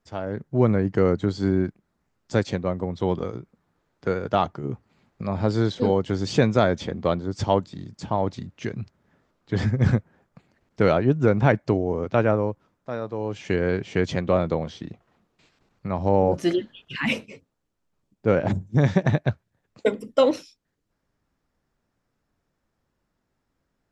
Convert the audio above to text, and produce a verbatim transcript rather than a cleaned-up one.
才问了一个就是在前端工作的的大哥，然后他是嗯，说就是现在的前端就是超级超级卷，就是对啊，因为人太多了，大家都大家都学学前端的东西，然后我直接离开，对，选不动。